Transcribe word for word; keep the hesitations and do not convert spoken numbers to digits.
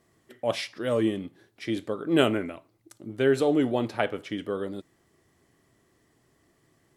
Australian cheeseburger. No, no, no. There's only one type of cheeseburger in this.